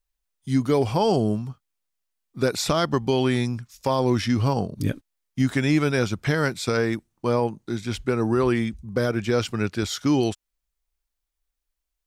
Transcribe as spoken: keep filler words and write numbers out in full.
you go home, that cyberbullying follows you home. Yep. You can even, as a parent, say, well, there's just been a really bad adjustment at this school.